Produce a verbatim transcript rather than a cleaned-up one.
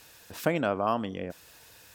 fin novembre, il y a